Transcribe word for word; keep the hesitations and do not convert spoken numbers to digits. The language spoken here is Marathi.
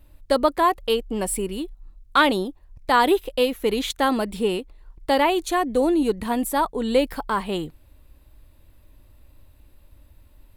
तबकात ए नसिरी आणि तारीख ए फिरिश्ता मध्ये तराईच्या दोन युद्धांचा उल्लेख आहे.